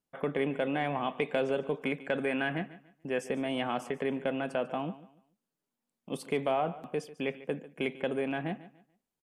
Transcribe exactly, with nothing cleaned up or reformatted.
को ट्रिम करना है वहां पे कर्सर को क्लिक कर देना है, जैसे मैं यहाँ से ट्रिम करना चाहता हूँ। उसके बाद स्प्लिट पे क्लिक कर देना है